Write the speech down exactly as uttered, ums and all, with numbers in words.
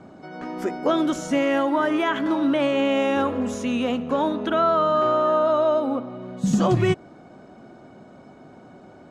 Foi quando seu olhar no meu se encontrou. Soube